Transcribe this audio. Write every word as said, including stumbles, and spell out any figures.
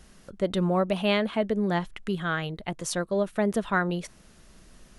that De Morbihan had been left behind at the Circle of Friends of Harmony.